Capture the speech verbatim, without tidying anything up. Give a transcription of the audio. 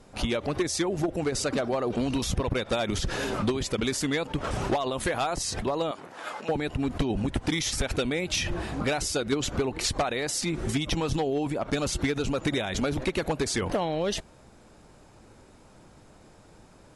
que aconteceu. Vou conversar aqui agora com um dos proprietários do estabelecimento, o Alan Ferraz. Do Alan, um momento muito, muito triste, certamente. Graças a Deus, pelo que se parece, vítimas não houve, apenas perdas materiais. Mas o que, que aconteceu? Então, hoje